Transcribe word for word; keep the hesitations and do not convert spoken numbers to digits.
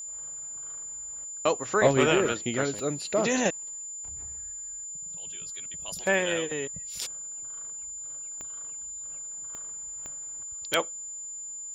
Oh, we're free. Oh, he did. He got it unstuck. He did it. Told you it was going to be possible hey. to get out. Nope.